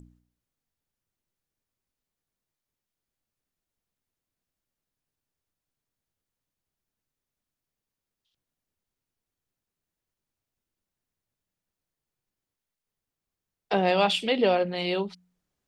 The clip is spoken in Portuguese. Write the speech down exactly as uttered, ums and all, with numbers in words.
Ah, eu acho melhor, né? Eu